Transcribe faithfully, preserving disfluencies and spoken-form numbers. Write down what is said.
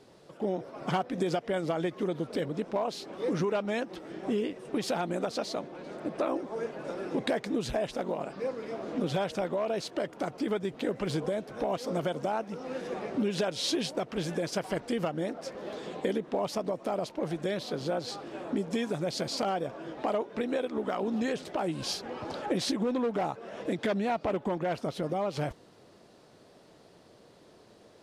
Com rapidez apenas a leitura do termo de posse, o juramento e o encerramento da sessão. Então, o que é que nos resta agora? Nos resta agora a expectativa de que o presidente possa, na verdade, no exercício da presidência efetivamente, ele possa adotar as providências, as medidas necessárias para, em primeiro lugar, unir este país. Em segundo lugar, encaminhar para o Congresso Nacional as reformas